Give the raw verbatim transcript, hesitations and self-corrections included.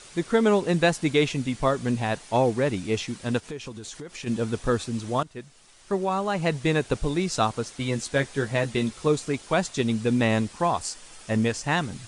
The Criminal Investigation Department had already issued an official description of the persons wanted, for while I had been at the police office, the inspector had been closely questioning the man Cross and Miss Hammond.